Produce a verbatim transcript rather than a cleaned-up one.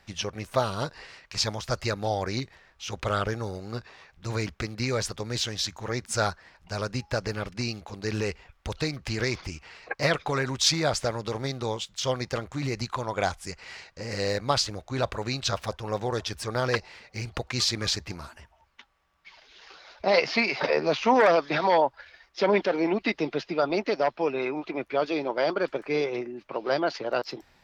giorni fa, che siamo stati a Mori, sopra Renon, dove il pendio è stato messo in sicurezza dalla ditta Denardin con delle potenti reti. Ercole e Lucia stanno dormendo sonni tranquilli e dicono grazie. Eh, Massimo, qui la provincia ha fatto un lavoro eccezionale e in pochissime settimane. Eh sì, lassù abbiamo, siamo intervenuti tempestivamente dopo le ultime piogge di novembre, perché il problema si era accentuato